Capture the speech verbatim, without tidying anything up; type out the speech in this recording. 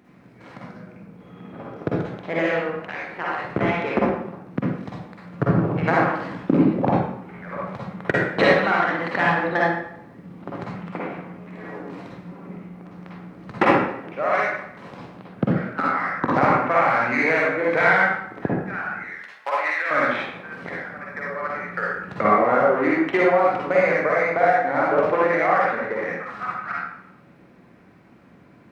Hello. Thank you. Good morning, Mister Congressman. Sorry? I'm fine. You have a good time? What are you doing? Oh, well, you can kill one for me and bring it back, and I'm going to put it in arsenic again.